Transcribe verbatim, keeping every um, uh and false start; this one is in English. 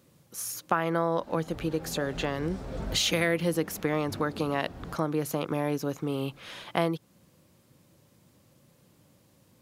spinal orthopedic surgeon, shared his experience working at Columbia Saint Mary's with me, and